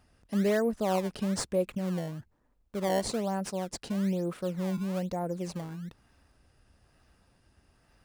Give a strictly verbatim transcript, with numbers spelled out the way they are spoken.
And therewithal the king spake no more, but all Sir Launcelot's king knew for whom he went out of his mind.